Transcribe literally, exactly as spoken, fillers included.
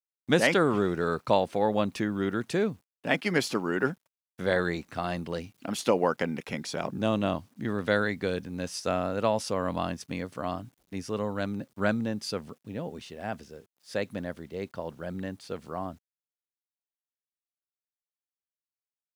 Mister Reuter, call four one two, Reuter two. Thank you, Mister Reuter. Very kindly. I'm still working the kinks out. No, no. You were very good in this. Uh, it also reminds me of Ron. These little rem- remnants of... We know what we should have is a segment every day called Remnants of Ron.